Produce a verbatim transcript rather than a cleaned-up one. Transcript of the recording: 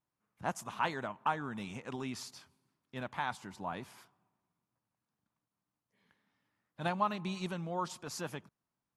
That's the height of irony, at least in a pastor's life. And I want to be even more specific.